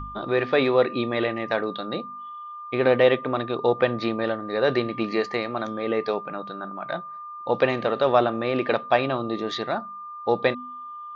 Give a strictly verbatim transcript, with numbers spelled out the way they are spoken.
Verify your email అనేది అడుగుతుంది. ఇక్కడ డైరెక్ట్ మనకి ఓపెన్ జీమెయిల్ అని ఉంది కదా, దీన్ని క్లిక్ చేస్తే మన మెయిల్ అయితే ఓపెన్ అవుతుంది అనమాట. ఓపెన్ అయిన తర్వాత వాళ్ళ మెయిల్ ఇక్కడ పైన ఉంది చూసిరా, ఓపెన్